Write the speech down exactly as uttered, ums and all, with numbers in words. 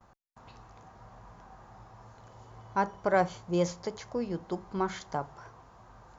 отправь весточку youtube масштаб